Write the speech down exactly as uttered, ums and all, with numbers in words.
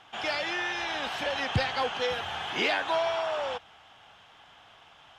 Que é isso? Ele pega o Pedro. E é gol!